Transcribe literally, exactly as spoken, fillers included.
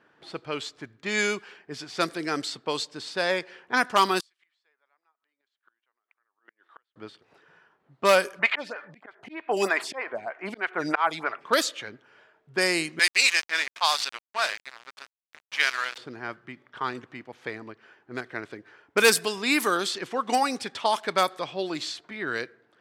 supposed to do? Is it something I'm supposed to say? And I promise, if you say that, I'm not being a Scrooge. I'm not trying to ruin your Christmas. But because, because people, when they say that, even if they're not even a Christian, they, they mean it in a positive way. You know, generous and have be kind to people, family, and that kind of thing. But as believers, if we're going to talk about the Holy Spirit,